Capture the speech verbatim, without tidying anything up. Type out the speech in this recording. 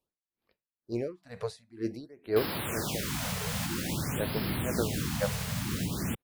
Inoltre è possibile dire che ogni tracciamento è accompagnato da un richiamo.